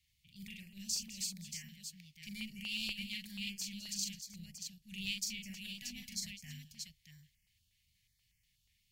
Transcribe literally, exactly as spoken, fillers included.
이루려고 하신 것입니다. 그는 우리의 연약함을 짊어지셨고 우리의 질병을 따맡으셨다.